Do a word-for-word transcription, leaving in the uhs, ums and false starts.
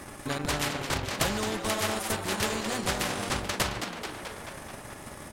na na. Ano ba sa tuloy na lang?